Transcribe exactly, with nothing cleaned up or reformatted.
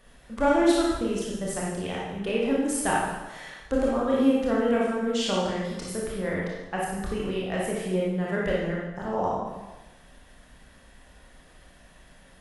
The brothers were pleased with this idea and gave him the stuff, but the moment he had thrown it over his shoulder, he disappeared as completely as if he had never been there at all.